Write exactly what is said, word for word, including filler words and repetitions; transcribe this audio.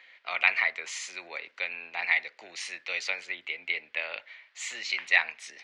呃蓝海的思维跟蓝海的故事，对，算是一点点的私心这样子。